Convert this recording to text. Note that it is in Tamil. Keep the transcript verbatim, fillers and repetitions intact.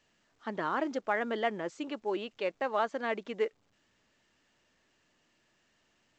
அந்த ஆரஞ்சு பழமெல்லாம் நசுங்கி போய் கெட்ட வாசனை அடிக்குது.